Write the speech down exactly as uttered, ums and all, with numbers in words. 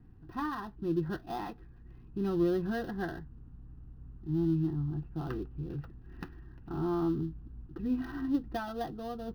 past, maybe her ex, you know, really hurt her. Anyhow, that's probably the case. Um, three, you've got to let go of those